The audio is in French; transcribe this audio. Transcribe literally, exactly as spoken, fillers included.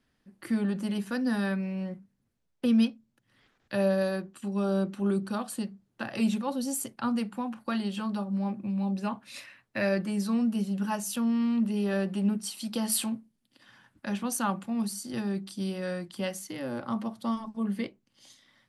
que le téléphone euh, émet euh, pour, euh, pour le corps. C'est pas... Et je pense aussi que c'est un des points pourquoi les gens dorment moins, moins bien. Euh, des ondes, des vibrations, des, euh, des notifications. Euh, je pense que c'est un point aussi euh, qui est, euh, qui est assez euh, important à relever.